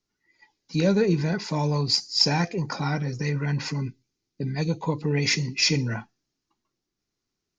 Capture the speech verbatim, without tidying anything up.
The other event follows Zack and Cloud as they run from the megacorporation Shinra.